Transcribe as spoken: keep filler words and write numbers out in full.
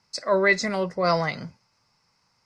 original dwelling.